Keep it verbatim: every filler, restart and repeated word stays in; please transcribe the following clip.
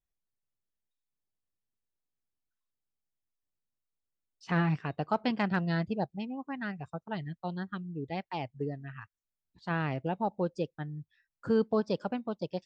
ใช่ค่ะแต่ก็เป็นการทำงานที่แบบไม่ไม่ค่อยนานกับเขาเท่าไหร่นะตอนนั้นทำอยู่ได้แปดเดือนนะคะใช่แล้วพอโปรเจกต์มันคือโปรเจกต์เขาเป็นโปรเจกต์